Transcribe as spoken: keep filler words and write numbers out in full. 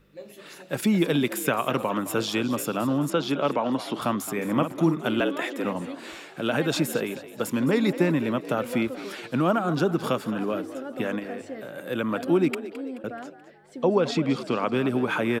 في يقول لك الساعة أربعة منسجل مثلا ونسجل أربعة ونص وخمسة، يعني ما بكون قللت احترام. هلا هيدا شيء ثقيل. بس من ميلي تاني اللي ما بتعرفيه إنه أنا عن جد بخاف من الوقت. يعني لما تقولي أول شيء بيخطر عبالي هو حياة